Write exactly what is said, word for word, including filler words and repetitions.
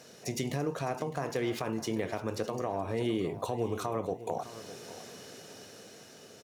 จริงๆถ้าลูกค้าต้องการจะรีฟันจริงๆเนี่ยครับมันจะต้องรอให้ข้อมูลมันเข้าระบบก่อน